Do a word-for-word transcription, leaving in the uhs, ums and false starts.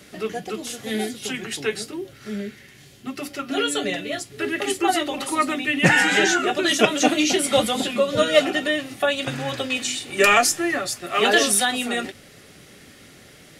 do, do, do czyjegoś tekstu, mhm. no to wtedy... No rozumiem, ja w jakiś sposób odkładam pieniędzy. Wiesz, ja podejrzewam, że oni się zgodzą, tylko no jak gdyby fajnie by było to mieć... Jasne, jasne. Ale ja też zanim...